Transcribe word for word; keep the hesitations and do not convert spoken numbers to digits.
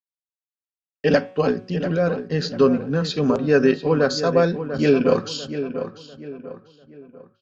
El actual titular es don Ignacio María de Olazábal y Elorz.